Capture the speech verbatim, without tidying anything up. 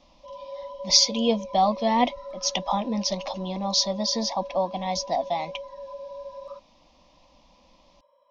The city of Belgrade, its departments and communal services helped organize the event.